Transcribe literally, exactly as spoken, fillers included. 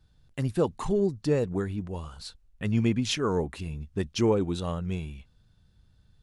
and he fell cold dead where he was. And you may be sure, O king, that joy was on me.